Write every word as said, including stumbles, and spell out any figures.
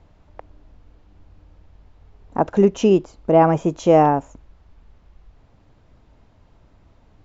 отключить прямо сейчас